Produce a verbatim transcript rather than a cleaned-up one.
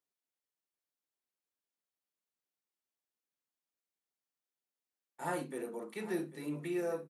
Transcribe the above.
Ay, pero ¿por qué te, te impide